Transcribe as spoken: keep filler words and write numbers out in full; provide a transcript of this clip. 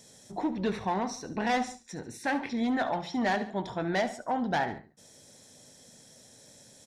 Coupe de France, Brest s'incline en finale contre Metz Handball.